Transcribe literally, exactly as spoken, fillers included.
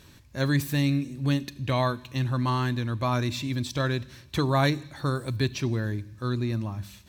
Everything went dark in her mind and her body. She even started to write her obituary early in life.